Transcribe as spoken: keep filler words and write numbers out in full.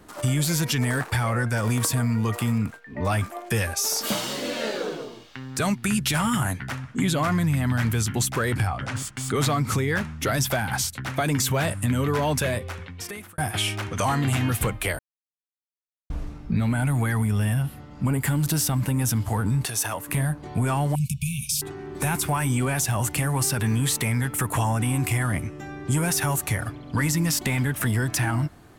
He uses a generic powder that leaves him looking like this. Don't be John. Use Arm and Hammer Invisible Spray Powder. Goes on clear, dries fast, fighting sweat and odor all day. Stay fresh with Arm and Hammer Foot Care. No matter where we live, when it comes to something as important as healthcare, we all want the best. That's why U S Healthcare will set a new standard for quality and caring. U S Healthcare, raising a standard for your town